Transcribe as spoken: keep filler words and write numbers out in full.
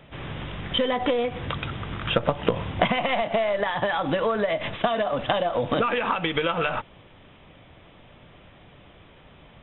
شو لكت؟ شفطته. لا قصدي اقول سرقوا سرقوا. لا يا حبيبي لا لا